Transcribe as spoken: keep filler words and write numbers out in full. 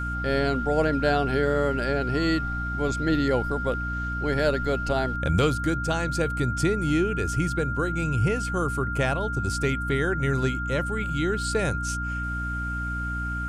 and brought him down here, and, and he was mediocre, but we had a good time. And those good times have continued as he's been bringing his Hereford cattle to the state fair nearly every year since.